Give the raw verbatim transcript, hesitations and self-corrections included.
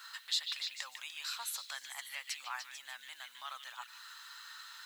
بشكل دوري، خاصة التي يعانين من المرض العقلي.